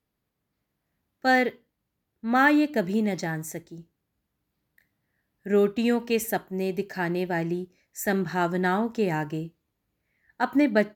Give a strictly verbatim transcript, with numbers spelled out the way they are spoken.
पर माँ ये कभी न जान सकी। रोटियों के सपने दिखाने वाली संभावनाओं के आगे अपने बच्चों